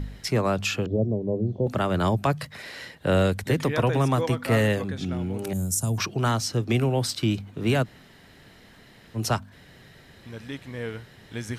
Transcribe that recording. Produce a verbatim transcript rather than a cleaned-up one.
vysielač žiadnou novinkou, práve naopak. K tejto problematike sa už u nás v minulosti vyjadril